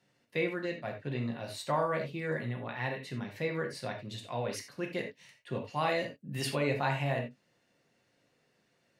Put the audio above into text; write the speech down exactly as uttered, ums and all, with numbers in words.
favored it by putting a star right here, and it will add it to my favorites, so I can just always click it to apply it. This way, if I had